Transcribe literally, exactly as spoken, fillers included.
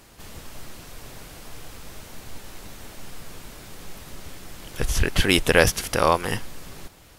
Let's retreat the rest of the army.